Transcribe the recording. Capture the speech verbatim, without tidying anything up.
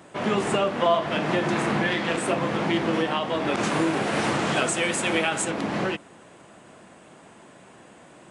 I feel so buff and get as big as some of the people we have on the tour. No, seriously, we have some pretty